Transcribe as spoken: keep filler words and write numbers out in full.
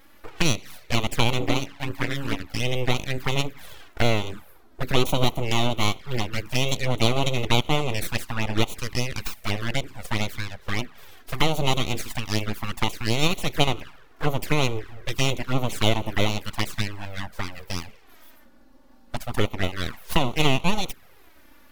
Hey, got a training day incoming, got a training day incoming. Um, we can also let them know that, you know, the game that you were downloading in the background when you switched away to Wix T V, it's downloaded before they found it right. So that was another interesting angle for the test run. And actually kind of, over time, began to overshadow the value of the test run when we were playing the game. Which we'll talk about now. So, in our early